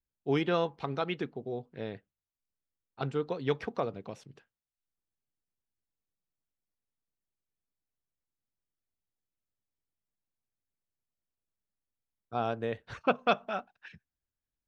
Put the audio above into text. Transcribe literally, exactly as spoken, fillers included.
오히려 반감이 들 거고, 예, 안 좋을 거, 역효과가 날 것 같습니다. 아, 네.